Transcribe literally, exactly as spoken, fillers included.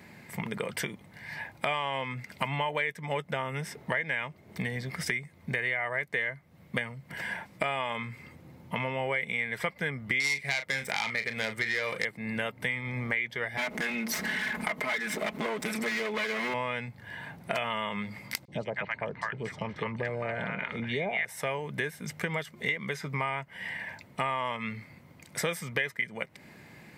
for me to go to. Um, I'm on my way to Mo Don's right now. And as you can see, there they are right there. Bam. Um, I'm on my way in. If something big happens, I'll make another video. If nothing major happens, I'll probably just upload this video later on. Um, as like a part two or something. But uh, yeah, so this is pretty much it. This is my, um, so this is basically what